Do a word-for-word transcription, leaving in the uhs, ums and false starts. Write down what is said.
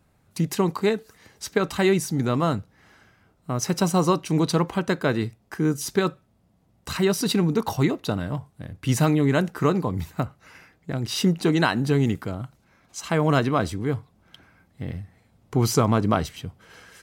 뒤트렁크에 스페어 타이어 있습니다만 어, 새 차 사서 중고차로 팔 때까지 그 스페어 타이어 쓰시는 분들 거의 없잖아요. 네, 비상용이란 그런 겁니다. 그냥 심적인 안정이니까 사용을 하지 마시고요. 예, 부부싸움 하지 마십시오.